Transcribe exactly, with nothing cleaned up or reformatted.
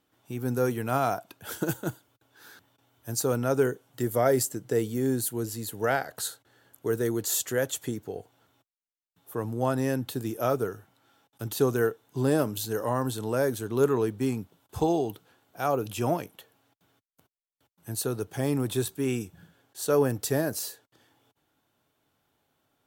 even though you're not. And so another device that they used was these racks where they would stretch people from one end to the other until their limbs, their arms and legs are literally being pulled out of joint. And so the pain would just be so intense.